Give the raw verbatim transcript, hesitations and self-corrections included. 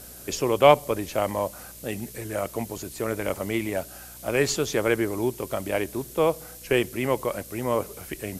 e solo dopo, diciamo, la composizione della famiglia. Adesso si avrebbe voluto cambiare tutto, cioè in primo, in primo, in